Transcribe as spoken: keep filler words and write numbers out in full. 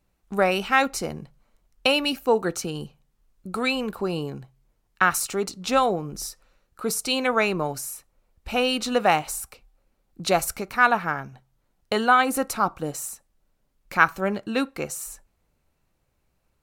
Ray Houghton, Amy Fogarty, Green Queen, Astrid Jones, Christina Ramos, Paige Levesque, Jessica Callahan, Eliza Topless, Catherine Lucas,